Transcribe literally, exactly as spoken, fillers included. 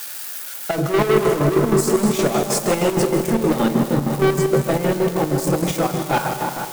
A girl with a wooden slingshot stands at the tree line and pulls the band on the slingshot back.